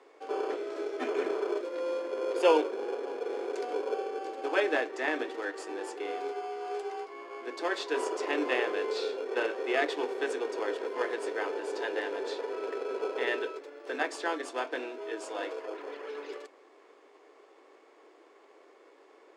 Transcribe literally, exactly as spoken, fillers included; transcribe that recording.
So, the way that damage works in this game, the torch does ten damage. The, the actual physical torch, before it hits the ground, does ten damage. And the next strongest weapon is like